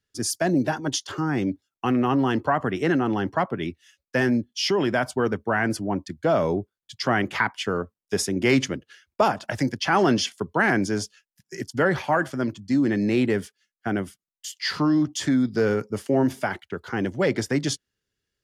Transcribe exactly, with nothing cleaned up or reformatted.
is spending that much time on an online property, in an online property, then surely that's where the brands want to go to try and capture this engagement. But I think the challenge for brands is it's very hard for them to do in a native kind of true to the, the form factor kind of way, because they just